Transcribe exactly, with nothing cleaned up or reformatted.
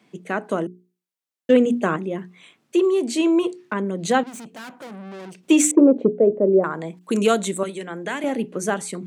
dedicato al in Italia. Timmy e Jimmy hanno già visitato moltissime città italiane, quindi oggi vogliono andare a riposarsi un